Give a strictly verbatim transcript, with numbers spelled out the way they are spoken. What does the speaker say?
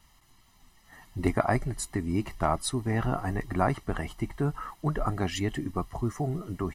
Der geeignetste Weg dazu wäre eine gleichberechtigte und engagierte Überprüfung durch